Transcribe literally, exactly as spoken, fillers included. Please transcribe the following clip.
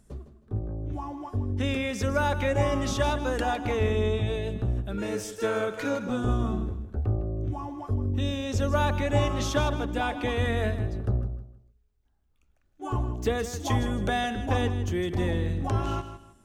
He's a rocket in the shop at Arcade, Mister Kaboom. He's a rocket in the shop at Arcade. Test tube and petri dish.